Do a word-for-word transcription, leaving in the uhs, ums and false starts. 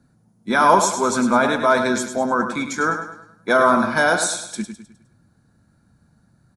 Jauss was invited by his former teacher, Gerhard Hesse, to